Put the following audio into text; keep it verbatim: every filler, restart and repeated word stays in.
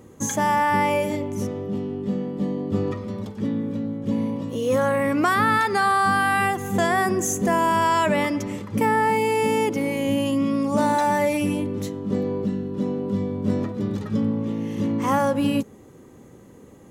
sides. You're my north and star and guiding light. How beautiful.